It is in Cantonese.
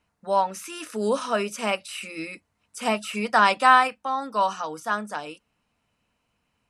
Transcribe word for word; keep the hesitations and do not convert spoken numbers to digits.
黃師傅去赤柱，赤柱大街幫個後生仔